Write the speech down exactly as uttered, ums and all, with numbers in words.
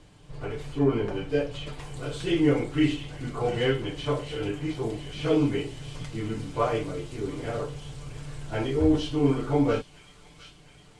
and it's thrown in the ditch. That same young priest who called me out in the church and the people shunned me, he wouldn't buy my healing herbs. And the old stone recumbent